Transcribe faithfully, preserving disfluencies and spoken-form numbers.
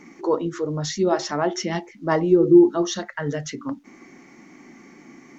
informazioa zabaltzeak balio du gauzak aldatzeko.